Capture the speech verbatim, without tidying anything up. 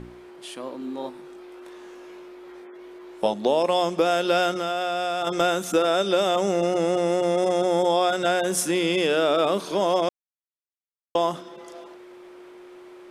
إن شاء الله. وضرب لنا مثلا ونسي خلقه